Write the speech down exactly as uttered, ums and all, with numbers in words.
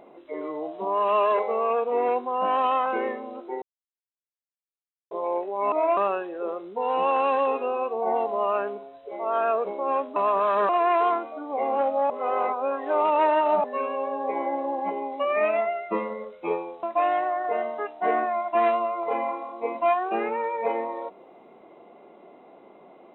You mother of mine, oh, Iron mother of mine, I'll come back to